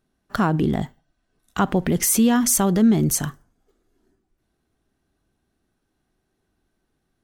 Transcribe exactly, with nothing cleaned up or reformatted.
Cabile, apoplexia sau demența.